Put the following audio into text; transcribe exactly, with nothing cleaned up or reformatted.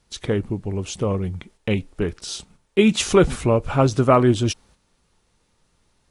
It's capable of storing eight bits. Each flip-flop has the values as